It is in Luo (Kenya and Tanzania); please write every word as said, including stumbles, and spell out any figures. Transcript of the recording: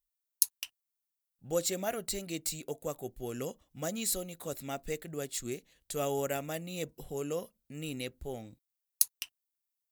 Boche marotenge ti okwako polo, manyiso ni koth mapek dwa chwe, to aora manie holo ni ne pong'.